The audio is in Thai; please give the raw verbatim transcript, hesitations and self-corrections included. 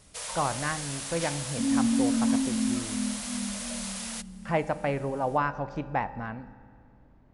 ก่อนหน้านี้ก็ยังเห็นทำตัวปกติดีใครจะไปรู้ละว่าเขาคิดแบบนั้น